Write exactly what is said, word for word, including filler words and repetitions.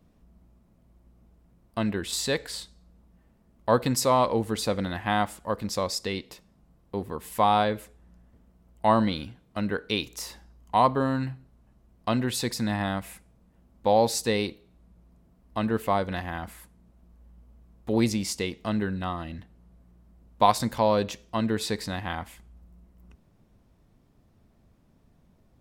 under six. Arkansas over seven and a half. Arkansas State over five. Army under eight. Auburn under six and a half. Ball State under five and a half. Boise State under nine. Boston College under six and a half.